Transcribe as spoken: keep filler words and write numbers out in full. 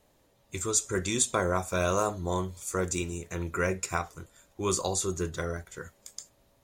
It was produced by Raffaella Monfradini and Greg Kaplan, who was also the director.